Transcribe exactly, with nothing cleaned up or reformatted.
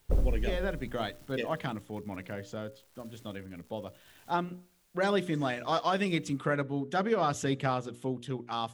What a go. Yeah, that'd be great. But yeah. I can't afford Monaco, so it's, I'm just not even going to bother. Um, Rally Finland, I, I think it's incredible. W R C cars at full tilt are